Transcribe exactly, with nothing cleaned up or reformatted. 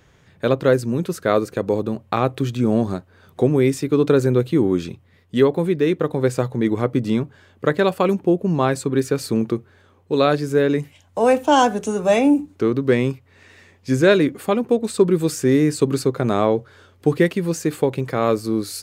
Ela traz muitos casos que abordam atos de honra, como esse que eu estou trazendo aqui hoje. E eu a convidei para conversar comigo rapidinho, para que ela fale um pouco mais sobre esse assunto. Olá, Gisele. Oi, Fábio, tudo bem? Tudo bem. Gisele, fale um pouco sobre você, sobre o seu canal. Por que é que você foca em casos